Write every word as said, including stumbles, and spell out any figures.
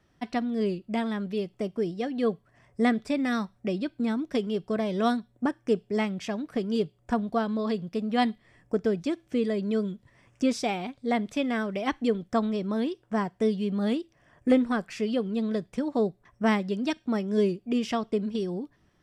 ba trăm người đang làm việc tại Quỹ Giáo dục. Làm thế nào để giúp nhóm khởi nghiệp của Đài Loan bắt kịp làn sóng khởi nghiệp thông qua mô hình kinh doanh của tổ chức phi lợi nhuận? Chia sẻ làm thế nào để áp dụng công nghệ mới và tư duy mới, linh hoạt sử dụng nhân lực thiếu hụt và dẫn dắt mọi người đi sâu tìm hiểu